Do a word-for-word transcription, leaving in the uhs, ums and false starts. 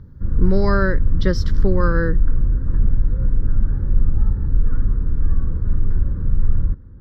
more just for